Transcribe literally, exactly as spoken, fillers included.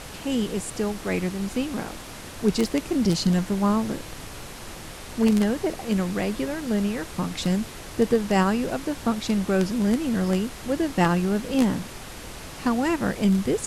k is still greater than zero, which is the condition of the while loop. We know that in a regular linear function that the value of the function grows linearly with a value of n. However, in this